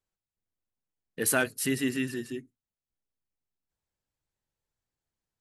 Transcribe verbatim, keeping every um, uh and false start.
Exacto, sí, sí, sí, sí, sí.